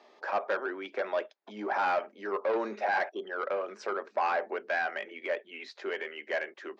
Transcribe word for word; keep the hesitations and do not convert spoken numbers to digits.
Cup every weekend, like you have your own tech and your own sort of vibe with them, and you get used to it and you get into a